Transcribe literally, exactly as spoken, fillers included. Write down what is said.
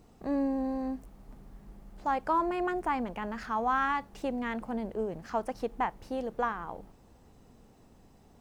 อืมพลอยก็ไม่มั่นใจเหมือนกันนะคะว่าทีมงานคนอื่นๆเขาจะคิดแบบพี่หรือเปล่า